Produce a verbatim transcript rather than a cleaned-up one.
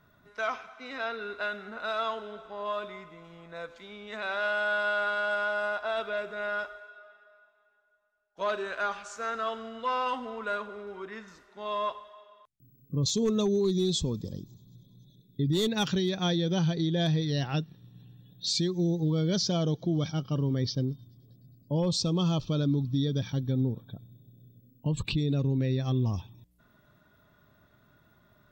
تحتها الأنهار خالدين فيها أبدا قد أحسن الله له رزقا رسولنا وإذين صودري إذين أخري آياتها إلهي يعد سيئو وغسار كو حق الرميسن أو سمها فلا مقديد حق النورك قفكين رمي الله